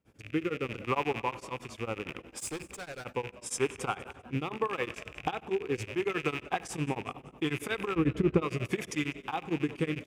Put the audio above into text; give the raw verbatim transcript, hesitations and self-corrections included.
It's bigger than the global box office revenue. Sit tight, Apple. Sit tight. Number eight. Apple is bigger than ExxonMobil. In February two thousand fifteen, Apple became